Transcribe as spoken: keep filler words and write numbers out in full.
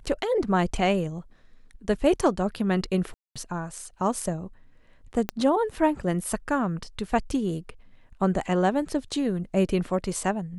To end my tale, the fatal document informs us also that John Franklin succumbed to fatigue on the eleventh of June eighteen forty-seven.